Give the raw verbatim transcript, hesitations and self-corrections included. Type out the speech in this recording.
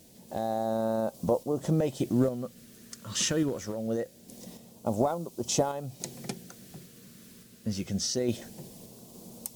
uh, but we can make it run. I'll show you what's wrong with it. I've wound up the chime, as you can see.